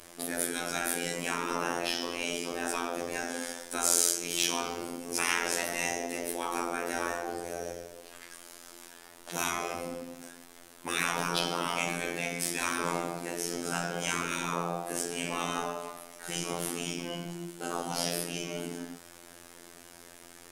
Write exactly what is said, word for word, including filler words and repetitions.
Filosofia ja Schule oder sagen wir, dass ich schon sehr, sehr den Vorarbeit meine Menschen angekündigt, wir haben jetzt in diesem Jahr das Thema Krieg und Frieden, der große Frieden.